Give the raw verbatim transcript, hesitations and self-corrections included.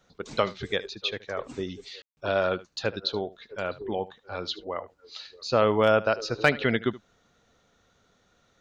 But don't forget to check out the uh, Tether Talk uh, blog as well. So uh, that's a thank you and a good